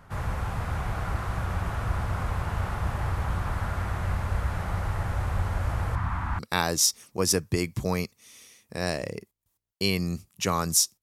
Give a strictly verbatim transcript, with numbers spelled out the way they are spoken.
As was a big point uh, in John's